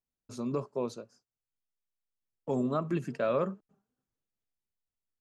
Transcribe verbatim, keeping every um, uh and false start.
Son dos cosas. O un amplificador